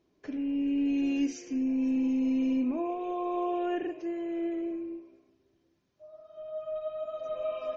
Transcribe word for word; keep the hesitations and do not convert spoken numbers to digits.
Christi morte,